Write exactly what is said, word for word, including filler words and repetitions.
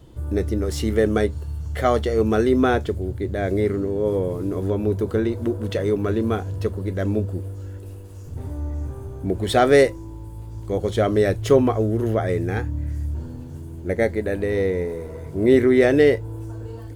Nanti no sive mai kau cak yo malima cukup kita ngiru no no vamu tu kali bu cak yo malima cukup kita muku. Muku save koko same ya coma urwa ena. Laka kita de ngiru yane